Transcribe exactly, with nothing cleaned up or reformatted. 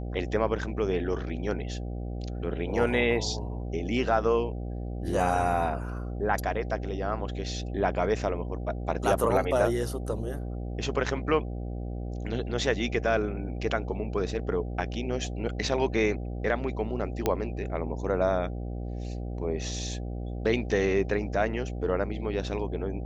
el tema, por ejemplo, de los riñones. Los riñones, oh. el hígado, la, la careta que le llamamos, que es la cabeza, a lo mejor partida la por la mitad. Y eso también. Eso, por ejemplo, no, no sé allí qué tal, qué tan común puede ser, pero aquí no es, no, es algo que era muy común antiguamente. A lo mejor era, pues, veinte, treinta años, pero ahora mismo ya es algo que no,